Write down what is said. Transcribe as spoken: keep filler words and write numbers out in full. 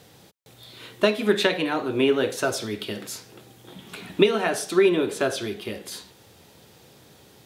Thank you for checking out the Miele accessory kits. Miele has three new accessory kits.